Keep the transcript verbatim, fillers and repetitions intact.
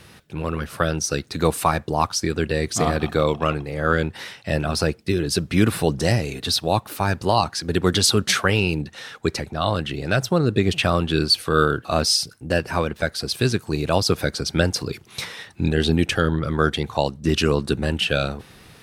and one of my friends like to go five blocks the other day because they uh, had to go run an errand. And I was like, dude, it's a beautiful day. Just walk five blocks. But we're just so trained with technology. And that's one of the biggest challenges for us, that how it affects us physically. It also affects us mentally. And there's a new term emerging called digital dementia.